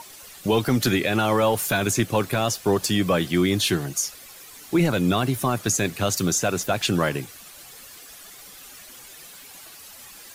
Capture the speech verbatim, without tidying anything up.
Welcome to the N R L Fantasy Podcast brought to you by U E Insurance. We have a ninety-five percent customer satisfaction rating.